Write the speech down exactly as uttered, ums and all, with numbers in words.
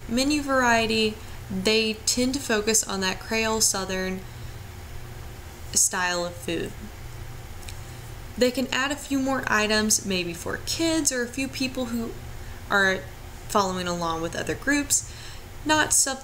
menu variety, they tend to focus on that Creole Southern style of food. They can add a few more items, maybe for kids or a few people who are following along with other groups. Not something